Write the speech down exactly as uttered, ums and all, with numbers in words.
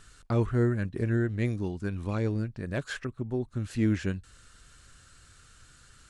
outer and inner mingled in violent, inextricable confusion.